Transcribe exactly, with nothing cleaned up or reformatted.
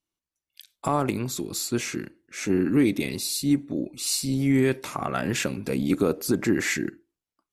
阿灵索斯市是瑞典西部西约塔兰省的一个自治市。